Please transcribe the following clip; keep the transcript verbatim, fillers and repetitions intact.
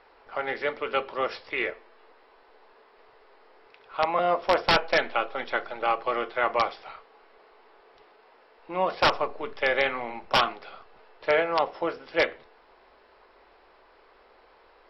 ca un exemplu de prostie. Am fost atent atunci când a apărut treaba asta. Nu s-a făcut terenul în pantă. Terenul a fost drept.